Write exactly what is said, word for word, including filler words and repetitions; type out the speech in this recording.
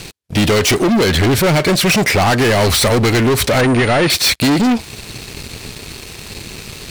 Die Deutsche Umwelthilfe hat inzwischen Klage auf saubere Luft eingereicht gegen